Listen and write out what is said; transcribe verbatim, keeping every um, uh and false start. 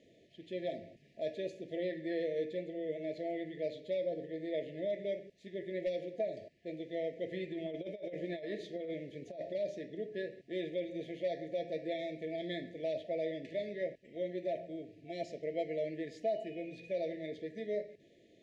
Sucevean. Acest proiect de Centrul Național Olimpic la Suceava, de pregătire a juniorilor, sigur că ne va ajuta, pentru că copiii din Moldova vor veni aici, vor înființa clase, grupe, ei vor desfășura activitatea de antrenament la școala Ion Creangă, vom vedea cu masă, probabil la universitate, vom discuta la vremea respectivă.